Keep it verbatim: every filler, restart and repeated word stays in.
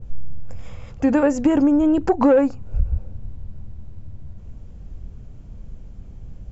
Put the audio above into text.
Ты давай, Сбер, меня не пугай.